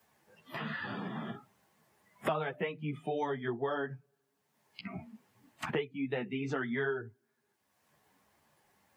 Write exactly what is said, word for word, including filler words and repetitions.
Father, I thank you for your word. I thank you that these are your